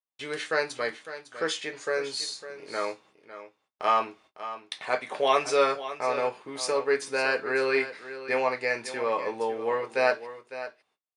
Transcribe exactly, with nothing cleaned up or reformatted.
Jewish friends, my friends, Christian friends, you know, you know. Um, um, Happy Kwanzaa. I don't know who celebrates that, really. Didn't want to get into a, a little war with that.